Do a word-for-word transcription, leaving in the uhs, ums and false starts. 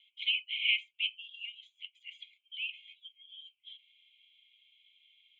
train has been used successfully for road